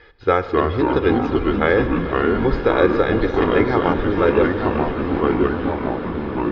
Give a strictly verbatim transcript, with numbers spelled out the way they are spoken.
saß im hinteren Zugteil und musste also ein bisschen länger warten, weil der